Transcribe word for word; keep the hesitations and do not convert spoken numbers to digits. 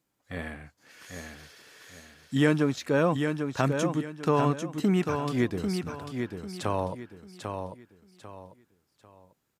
예. 예. 이현정 씨가요. 이현정 씨가요? 다음 주부터 다음 주부터 팀이 바뀌게 되었습니다. 바뀌게 되었습니다. 저, 저, 저, 저.